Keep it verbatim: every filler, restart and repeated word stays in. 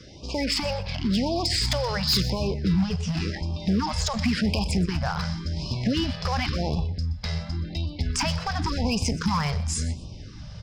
So take your story to go with you, not stop you from getting bigger. We've got it all. Take one of our recent clients.